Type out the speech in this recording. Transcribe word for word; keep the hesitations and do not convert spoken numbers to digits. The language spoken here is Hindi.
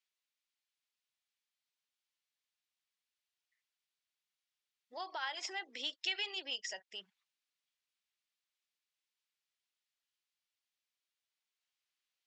वो बारिश में भीग के भी नहीं भीग सकती।